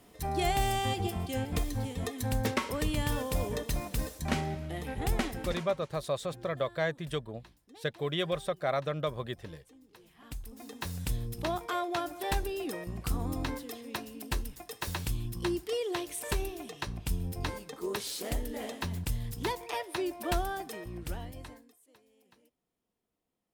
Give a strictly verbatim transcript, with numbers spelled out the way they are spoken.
କରିବା ତଥା ସଶସ୍ତ୍ର ଡକାୟତି ଯୋଗୁଁ ସେ କୋଡ଼ିଏ ବର୍ଷ କାରାଦଣ୍ଡ ଭୋଗିଥିଲେ।